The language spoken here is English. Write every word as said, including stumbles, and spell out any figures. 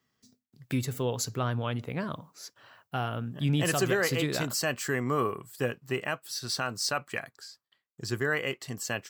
beautiful or sublime or anything else. Um, you need and subjects to do that. And it's a very eighteenth century move. That the emphasis on subjects is a very eighteenth century